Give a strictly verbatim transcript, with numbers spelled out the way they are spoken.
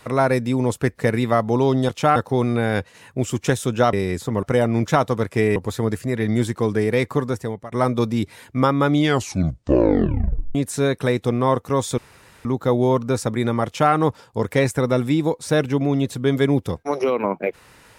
parlare di uno spettacolo che arriva a Bologna con eh, un successo già eh, insomma preannunciato, perché lo possiamo definire il musical dei record. Stiamo parlando di Mamma Mia sul palco. Clayton Norcross, Luca Ward, Sabrina Marciano, orchestra dal vivo. Sergio Muniz, benvenuto. Buongiorno.